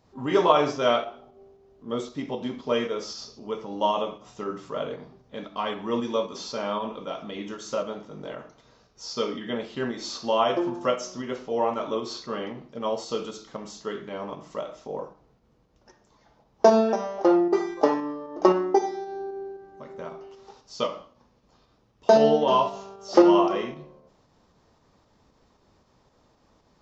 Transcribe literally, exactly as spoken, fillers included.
realize that most people do play this with a lot of third fretting, and I really love the sound of that major seventh in there. So you're going to hear me slide from frets three to four on that low string, and also just come straight down on fret four. Like that. So, pull off, slide,